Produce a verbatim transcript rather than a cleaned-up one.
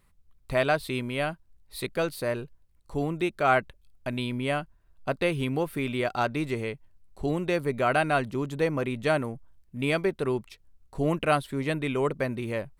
Thalassaemia, sickle cell, ਖੂਨ ਦੀ ਘਾਟ anaemia ਅਤੇ ਹੀਮੋਫੀਲੀਆ ਆਦਿ ਜਿਹੇ ਖੂਨ ਦੇ ਵਿਗਾੜਾਂ ਨਾਲ ਜੂਝਦੇ ਮਰੀਜ਼ਾਂ ਨੂੰ ਨਿਯਮਿਤ ਰੂਪ 'ਚ ਖੂਨ ਟ੍ਰਾਂਸਫਿਊਜ਼ਨ ਦੀ ਲੋੜ ਪੈਂਦੀ ਹੈ।